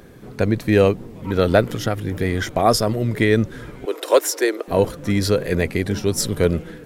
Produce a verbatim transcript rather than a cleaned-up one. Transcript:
damit wir mit der landwirtschaftlichen Fläche sparsam umgehen und trotzdem auch diese energetisch nutzen können.